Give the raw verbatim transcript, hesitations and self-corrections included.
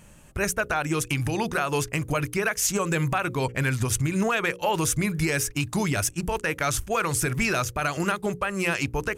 prestatarios involucrados en cualquier acción de embargo en el dos mil nueve o dos mil diez y cuyas hipotecas fueron servidas para una compañía hipotecaria